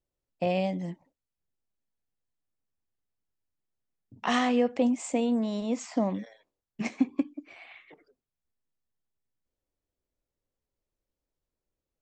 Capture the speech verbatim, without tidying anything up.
É. Ai, eu pensei nisso.